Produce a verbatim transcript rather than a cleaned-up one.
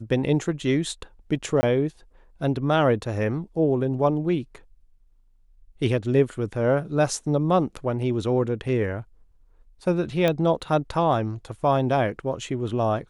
been introduced, betrothed, and married to him all in one week. He had lived with her less than a month when he was ordered here, so that he had not had time to find out what she was like